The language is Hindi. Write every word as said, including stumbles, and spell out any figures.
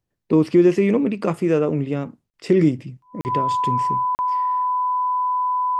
तो उसकी वजह से यू नो मेरी काफ़ी ज़्यादा उंगलियां छिल गई थी गिटार स्ट्रिंग से।